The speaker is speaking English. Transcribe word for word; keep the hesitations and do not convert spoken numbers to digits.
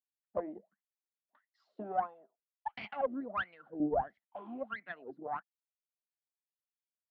So everyone knew who he was. Everybody was walking.